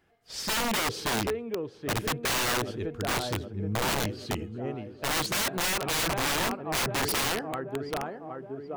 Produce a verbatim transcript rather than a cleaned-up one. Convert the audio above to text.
Single seed. Single seed. If it dies, it produces many seeds. And is that not our desire? Our desire? Our desire?